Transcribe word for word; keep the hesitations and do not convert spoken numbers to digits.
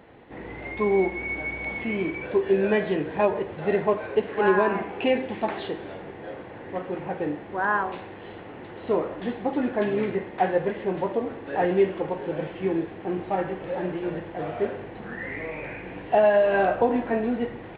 to see, to imagine how it's very hot. If wow. anyone cares to touch it, what will happen? Wow. So this bottle, you can use it as a perfume bottle. I mean to put the perfume inside it and use it as a thing. Uh, or you can use it